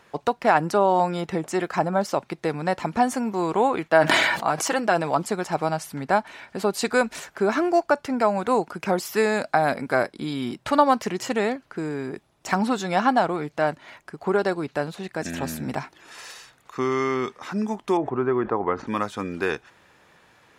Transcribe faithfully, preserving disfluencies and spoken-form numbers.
어떻게 안정이 될지를 가늠할 수 없기 때문에 단판 승부로 일단 치른다는 원칙을 잡아놨습니다. 그래서 지금 그 한국 같은 경우도 그 결승, 아, 그러니까 이 토너먼트를 치를 그 장소 중에 하나로 일단 그 고려되고 있다는 소식까지 음, 들었습니다. 그 한국도 고려되고 있다고 말씀을 하셨는데